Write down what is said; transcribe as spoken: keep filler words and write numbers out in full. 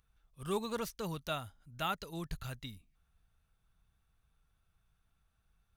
रोगग्रस्त होता दात ओठ खाती।